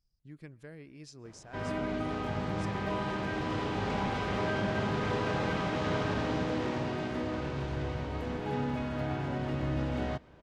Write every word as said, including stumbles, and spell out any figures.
You can very easily satisfy